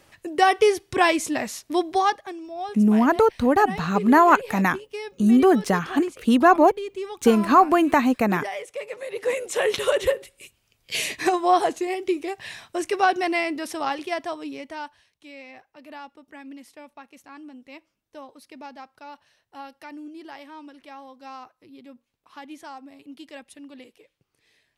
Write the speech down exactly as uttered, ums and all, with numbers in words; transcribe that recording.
That is priceless. वो बहुत अनमोल नोआ दो थोड़ा भावनावा कना इंदो जहान फी बाबत चेंघाव बन ताहे कना इसके कि मेरी कोई इंसल्ट हो जाती वो हंसे हैं ठीक है। उसके बाद मैंने जो सवाल किया था वो ये था कि अगर आप प्राइम मिनिस्टर ऑफ पाकिस्तान बनते हैं तो उसके बाद आपका कानूनी लाइहा अमल क्या होगा, ये जो हाजी साहब हैं इनकी करप्शन को लेके।